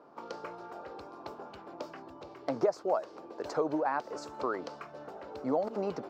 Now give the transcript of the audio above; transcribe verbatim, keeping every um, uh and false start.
And guess what? The Tobu app is free. You only need to